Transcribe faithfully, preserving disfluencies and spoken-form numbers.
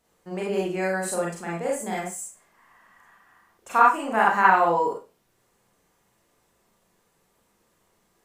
maybe a year or so into my business, talking about how